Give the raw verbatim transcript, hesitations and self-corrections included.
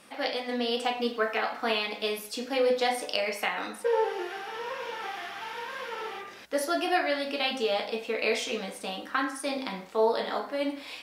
I put in the May Technique workout plan is to play with just air sounds. This will give a really good idea if your airstream is staying constant and full and open,